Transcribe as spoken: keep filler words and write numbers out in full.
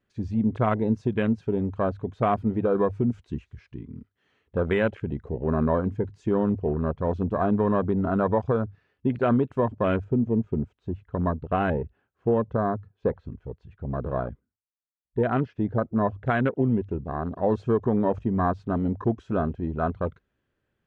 die sieben-Tage-Inzidenz für den Kreis Cuxhaven wieder über fünfzig gestiegen. Der Wert für die Corona-Neuinfektion pro hunderttausend Einwohner binnen einer Woche liegt am Mittwoch bei fünfundfünfzig Komma drei, Vortag sechsundvierzig Komma drei. Der Anstieg hat noch keine unmittelbaren Auswirkungen auf die Maßnahmen im Cuxland, wie Landrat